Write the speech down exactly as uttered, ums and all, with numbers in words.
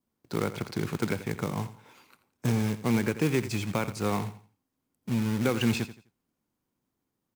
która traktuje fotografię jako o, o negatywie, gdzieś bardzo dobrze mi się